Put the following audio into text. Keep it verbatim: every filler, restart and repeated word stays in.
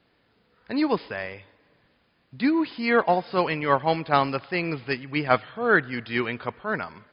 And you will say, do here also in your hometown the things that we have heard you do in Capernaum.